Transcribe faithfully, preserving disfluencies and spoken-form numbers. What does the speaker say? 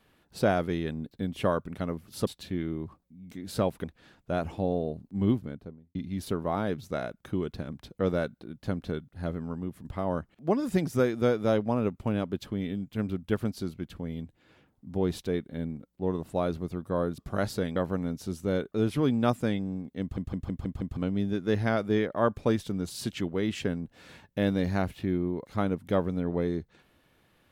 savvy and, and sharp and kind of to self that whole movement. I mean, he, he survives that coup attempt or that attempt to have him removed from power. One of the things that, that, that I wanted to point out between, in terms of differences between Boy State and Lord of the Flies with regards to pressing governance is that there's really nothing in pum, pum, pum, pum, pum, pum. I mean, they have they are placed in this situation and they have to kind of govern their way